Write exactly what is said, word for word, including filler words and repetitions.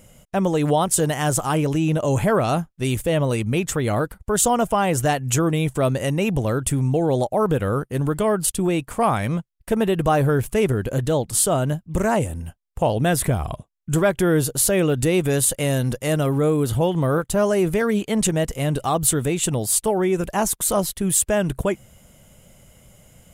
Emily Watson as Eileen O'Hara, the family matriarch, personifies that journey from enabler to moral arbiter in regards to a crime committed by her favored adult son, Brian. Paul Mescal. Directors Sayla Davis and Anna Rose Holmer tell a very intimate and observational story that asks us to spend quite